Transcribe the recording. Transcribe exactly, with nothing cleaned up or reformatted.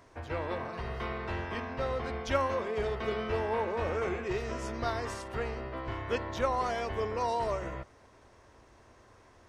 Joy, you know the joy of the Lord is my strength, the joy of the Lord